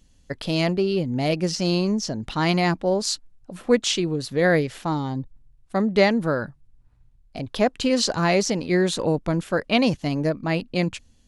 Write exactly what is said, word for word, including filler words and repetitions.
candy and magazines and pineapples, of which she was very fond, from Denver, and kept his eyes and ears open for anything that might interest